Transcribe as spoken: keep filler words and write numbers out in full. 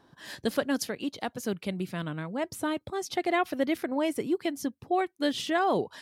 The footnotes for each episode can be found on our website. Plus, check it out for the different ways that you can support the show.